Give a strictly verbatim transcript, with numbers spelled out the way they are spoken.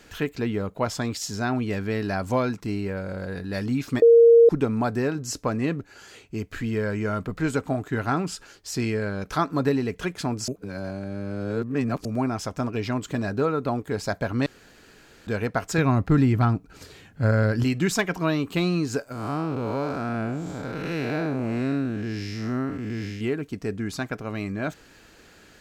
Trick, là, il y a quoi, cinq six ans, où il y avait la Volt et euh, la Leaf, mais beaucoup de modèles disponibles. Et puis, euh, il y a un peu plus de concurrence. C'est euh, trente modèles électriques qui sont disponibles, euh, mais non, au moins dans certaines régions du Canada. Là, donc, ça permet de répartir un peu les ventes. Euh, les deux cent quatre-vingt-quinze euh, juillet, là, qui étaient deux cent quatre-vingt-neuf,